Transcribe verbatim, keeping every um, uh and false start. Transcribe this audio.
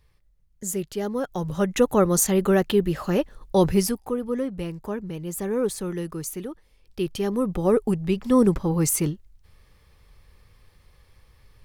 যেতিয়া মই অভদ্ৰ কৰ্মচাৰীগৰাকীৰ বিষয়ে অভিযোগ কৰিবলৈ বেংকৰ মেনেজাৰৰ ওচৰলৈ গৈছিলো তেতিয়া মোৰ বৰ উদ্বিগ্ন অনুভৱ হৈছিল।